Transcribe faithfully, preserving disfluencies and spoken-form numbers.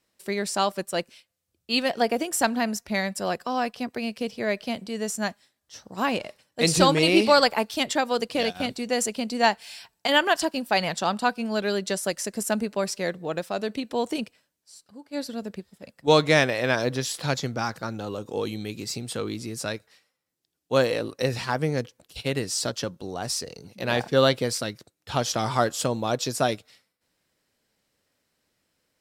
for yourself. It's like, even like, I think sometimes parents are like, oh, I can't bring a kid here. I can't do this and that. Try it. Like and so many me, people are like, I can't travel with a kid. Yeah. I can't do this. I can't do that. And I'm not talking financial. I'm talking literally just like, so, cause some people are scared. What if other people think? Who cares what other people think? Well, again, and I just touching back on the like, oh, you make it seem so easy. It's like, what well, is having a kid is such a blessing. And yeah. I feel like it's like touched our heart so much. It's like,